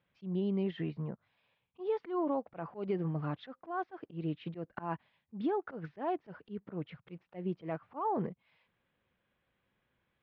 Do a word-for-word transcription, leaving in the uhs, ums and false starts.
семейной жизнью. Если урок проходит в младших классах и речь идет о белках, зайцах и прочих представителях фауны,